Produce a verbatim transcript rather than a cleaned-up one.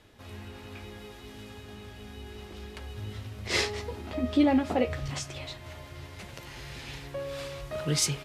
Tranquila, no faré cap bèsties. Policia.